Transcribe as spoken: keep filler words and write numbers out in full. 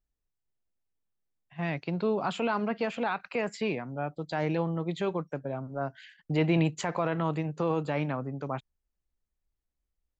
হ্যাঁ, কিন্তু আসলে আমরা কি আসলে আটকে আছি? আমরা তো চাইলে অন্য কিছুও করতে পারি। আমরা যেদিন ইচ্ছা করে না ওদিন তো যাই না, ওদিন তো